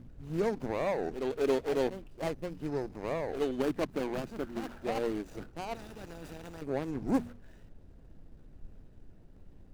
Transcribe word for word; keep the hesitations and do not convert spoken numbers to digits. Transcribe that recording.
You'll grow. It'll, it'll, it'll. I think, I think you will grow. It'll wake up the rest of your days. One whoop.